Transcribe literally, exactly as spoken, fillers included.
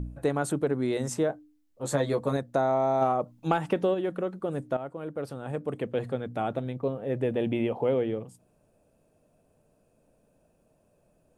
tema supervivencia, o sea, yo conectaba, más que todo yo creo que conectaba con el personaje porque pues conectaba también con, eh, desde el videojuego yo.